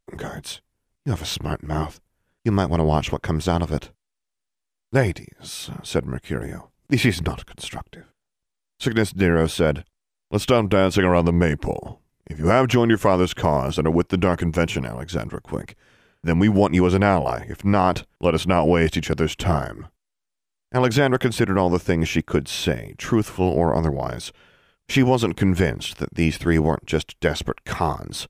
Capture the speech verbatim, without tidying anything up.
Guards, you have a smart mouth. You might want to watch what comes out of it. Ladies, said Mercurio, this is not constructive. Cygnus Nero said, let's stop dancing around the maypole. If you have joined your father's cause and are with the Dark Convention, Alexandra Quick, then we want you as an ally. If not, let us not waste each other's time. Alexandra considered all the things she could say, truthful or otherwise. She wasn't convinced that these three weren't just desperate cons.